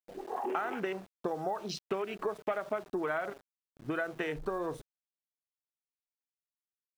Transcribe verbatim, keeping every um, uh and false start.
Ande tomó históricos para facturar durante estos